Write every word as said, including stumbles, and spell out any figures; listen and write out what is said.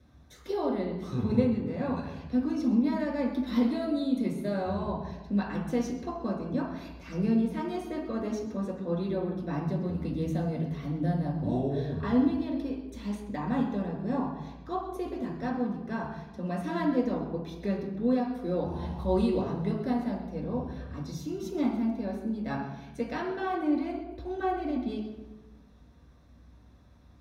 두 개월을 보냈는데요. 발코니 정리하다가 이렇게 발견이 됐어요. 정말 아차 싶었거든요. 당연히 상했을 거다 싶어서 버리려고 이렇게 만져보니까 예상외로 단단하고 오. 알맹이 이렇게 잘 남아있더라고요. 껍질을 닦아보니까 정말 상한 데도 없고 빛깔도 뽀얗고요. 거의 완벽한 상태로 아주 싱싱한 상태였습니다. 이제 깐마늘은 통마늘에 비해